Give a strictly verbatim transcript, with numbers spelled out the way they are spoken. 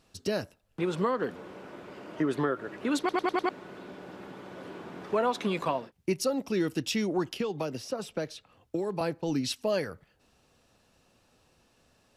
his death. He was murdered. He was murdered. He was murdered. What else can you call it? It's unclear if the two were killed by the suspects or by police fire.